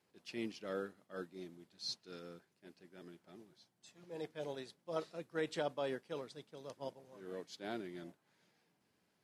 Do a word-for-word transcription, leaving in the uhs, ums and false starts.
it changed our, our game. We just uh, can't take that many penalties. Too many penalties, but a great job by your killers. They killed off all but one. They were outstanding, and